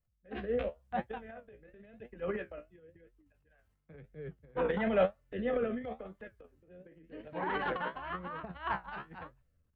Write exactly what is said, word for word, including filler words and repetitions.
Leo, meteme antes, meteme antes que lo voy al partido de River Nacional. Teníamos, lo, teníamos los mismos conceptos, entonces no te quise.